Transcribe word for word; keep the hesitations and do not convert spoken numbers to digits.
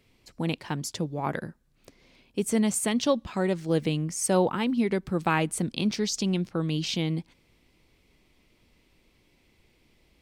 when it comes to water. It's an essential part of living, so I'm here to provide some interesting information